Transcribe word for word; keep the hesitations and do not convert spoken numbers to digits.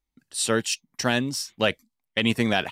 search trends, like anything that